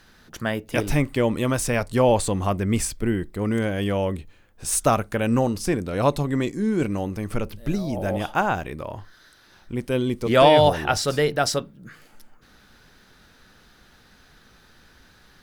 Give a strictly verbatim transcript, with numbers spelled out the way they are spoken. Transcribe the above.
mig till. Jag tänker om, jag vill säga att jag som hade missbruk och nu är jag starkare än någonsin idag. Jag har tagit mig ur någonting för att bli ja. den jag är idag. Lite, lite åt ja, det hållet. Alltså det, alltså